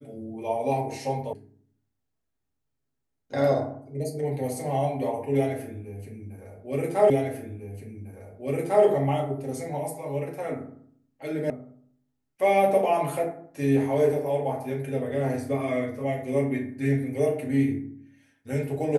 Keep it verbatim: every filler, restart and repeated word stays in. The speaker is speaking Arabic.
وعرضها بالشنطه. اه الناس دي كنت برسمها عنده على طول يعني في ال في ال وريتها له يعني في ال في ال وريتها له، كان معايا كنت راسمها اصلا وريتها له. قال لي ماشي. فطبعا خدت حوالي تلات او اربع ايام كده بجهز بقى. طبعا الجدار بيدهن، كان جدار كبير، لان انتوا كله